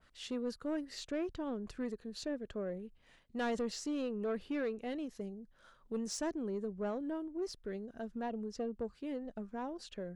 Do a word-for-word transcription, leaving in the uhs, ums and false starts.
She was going straight on through the conservatory, neither seeing nor hearing anything, when suddenly the well-known whispering of Mademoiselle Bourienne aroused her.